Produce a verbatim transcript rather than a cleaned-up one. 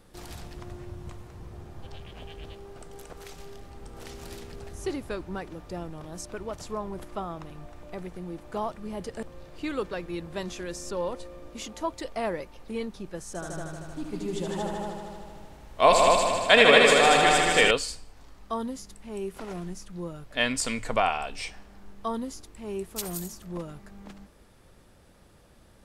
City folk might look down on us, but what's wrong with farming? Everything we've got, we had to... You look like the adventurous sort. You should talk to Eric, the innkeeper's son. He could use your help. Oh, anyways, uh, here's some potatoes. Honest pay for honest work. And some cabbage. Honest pay for honest work.